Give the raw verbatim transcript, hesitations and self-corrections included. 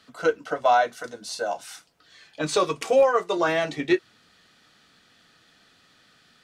who couldn't provide for themselves. And so the poor of the land who didn't